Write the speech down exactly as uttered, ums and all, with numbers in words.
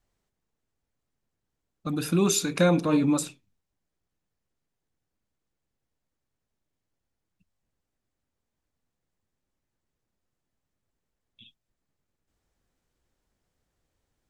طب الفلوس كام طيب مثلا؟